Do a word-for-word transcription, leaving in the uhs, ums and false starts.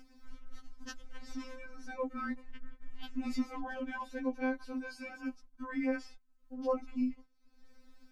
Season Single Pack. This is a real deal single pack, so this is a three S one P.